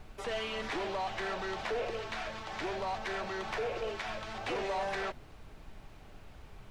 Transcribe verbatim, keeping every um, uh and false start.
Saying, will I hear me? Will I hear me? Will I hear me?